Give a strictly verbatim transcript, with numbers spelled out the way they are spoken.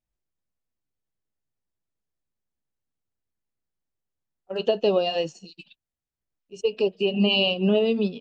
Ahorita te voy a decir. Dice que tiene nueve millones.